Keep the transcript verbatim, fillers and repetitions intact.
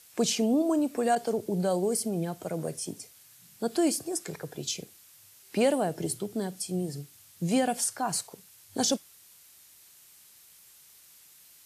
Почему манипулятору удалось меня поработить? На то есть несколько причин. Первое – преступный оптимизм. Вера в сказку. Наша